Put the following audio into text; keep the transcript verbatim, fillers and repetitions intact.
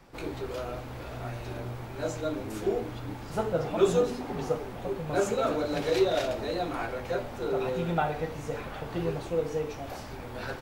ممكن تبقى نازله من فوق بالظبط بالظبط نازله ولا جايه جايه مع الركات؟ هتيجي مع الركات ازاي؟ هتحط لي الماسوره ازاي يا باشمهندس؟